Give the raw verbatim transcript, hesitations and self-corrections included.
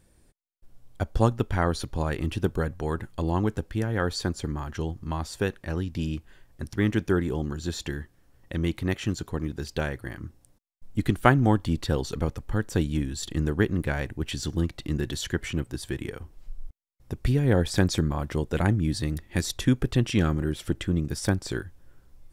I plugged the power supply into the breadboard along with the P I R sensor module, MOSFET, L E D, and three hundred thirty ohm resistor, and made connections according to this diagram. You can find more details about the parts I used in the written guide, which is linked in the description of this video. The P I R sensor module that I'm using has two potentiometers for tuning the sensor.